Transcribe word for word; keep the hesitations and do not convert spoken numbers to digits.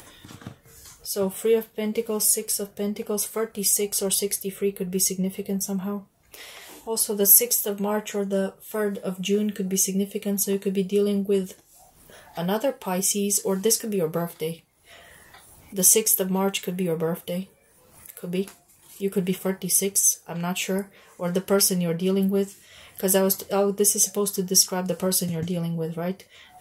So Three of Pentacles, Six of Pentacles, forty-six or sixty-three could be significant somehow. Also the sixth of March or the third of June could be significant. So you could be dealing with another Pisces, or this could be your birthday. The sixth of March could be your birthday. Could be. You could be forty-six, I'm not sure. Or the person you're dealing with. Because I was, oh, this is supposed to describe the person you're dealing with, right?